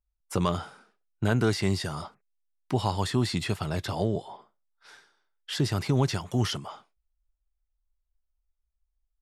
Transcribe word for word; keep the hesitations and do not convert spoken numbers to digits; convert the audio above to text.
怎么难得闲暇，不好好休息却反来找我，是想听我讲故事吗？